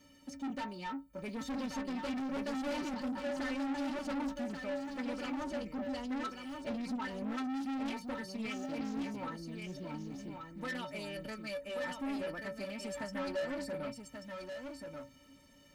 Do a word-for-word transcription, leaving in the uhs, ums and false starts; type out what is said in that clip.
Es quinta mía, porque yo soy del setenta y nueve también, entonces ahí nosotros somos quintos. Celebramos el cumpleaños el mismo año, no el mismo mes, pero sí el mismo año, el mismo año, sí. Bueno, eh, Reme, ¿has tenido vacaciones estas navidades o no?